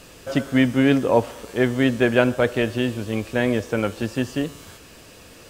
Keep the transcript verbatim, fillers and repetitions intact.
rebuild of every Debian packages using Clang instead of G C C.